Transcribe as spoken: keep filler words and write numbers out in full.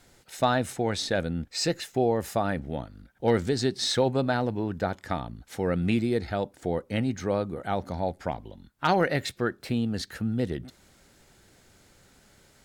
five four seven, six four five one or visit soba malibu dot com for immediate help for any drug or alcohol problem. Our expert team is committed